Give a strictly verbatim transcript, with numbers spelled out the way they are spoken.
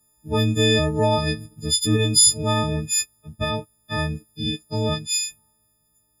When they arrive, the students lounge about and eat lunch.